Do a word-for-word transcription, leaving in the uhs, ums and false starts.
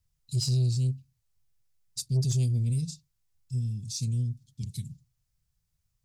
Y si es así, ¿cuántos años vivirías? O si no, ¿por qué no?